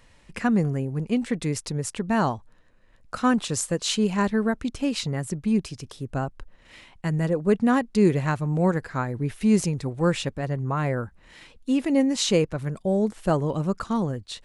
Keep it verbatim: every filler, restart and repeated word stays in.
Comingly when introduced to Mister Bell, conscious that she had her reputation as a beauty to keep up, and that it would not do to have a Mordecai refusing to worship and admire, even in the shape of an old fellow of a college,